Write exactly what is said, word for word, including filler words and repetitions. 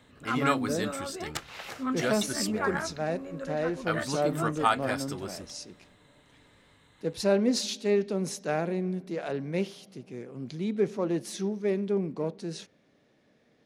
You know, it was interesting. Just this morning, I was looking for a podcast to listen to. Der Psalmist stellt uns darin die allmächtige und liebevolle Zuwendung Gottes